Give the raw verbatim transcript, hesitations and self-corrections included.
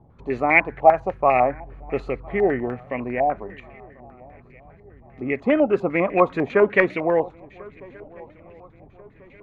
designed to classify the superior from the average. The intent of this event was to showcase the world's